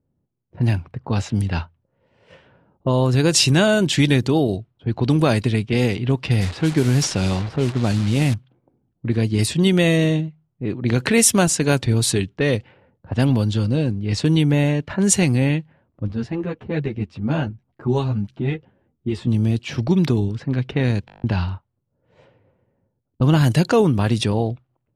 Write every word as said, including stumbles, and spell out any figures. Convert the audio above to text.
찬양 듣고 왔습니다. 어, 제가 지난 주일에도 저희 고등부 아이들에게 이렇게 설교를 했어요. 설교 말미에 우리가 예수님의, 우리가 크리스마스가 되었을 때 가장 먼저는 예수님의 탄생을 먼저 생각해야 되겠지만 그와 함께 예수님의 죽음도 생각해야 된다. 너무나 안타까운 말이죠.